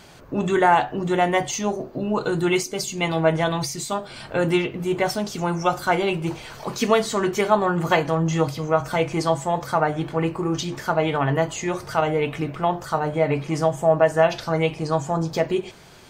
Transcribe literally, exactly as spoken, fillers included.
ou de la ou de la nature ou euh, de l'espèce humaine, on va dire. Donc ce sont euh, des, des personnes qui vont vouloir travailler avec des qui vont être sur le terrain, dans le vrai, dans le dur, qui vont vouloir travailler avec les enfants, travailler pour l'écologie, travailler dans la nature, travailler avec les plantes, travailler avec les enfants en bas âge, travailler avec les enfants handicapés.